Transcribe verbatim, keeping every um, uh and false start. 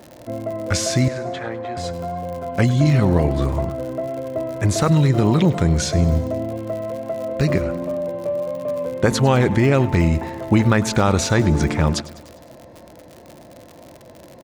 A season changes, a year rolls on, and suddenly the little things seem bigger. That's why at V L B we've made starter savings accounts